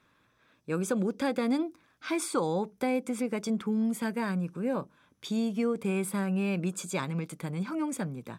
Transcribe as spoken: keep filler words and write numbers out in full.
여기서 못하다는 할 수 없다의 뜻을 가진 동사가 아니고요. 비교 대상에 미치지 않음을 뜻하는 형용사입니다.